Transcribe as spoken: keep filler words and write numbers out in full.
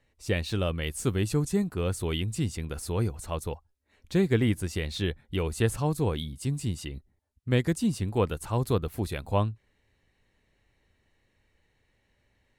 显示了每次维修间隔所应进行的所有操作。这个例子显示有些操作已经进行，每个进行过的操作的复选框